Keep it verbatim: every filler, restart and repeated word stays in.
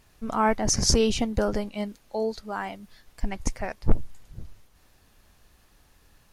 Art Association building in Old Lyme, Connecticut.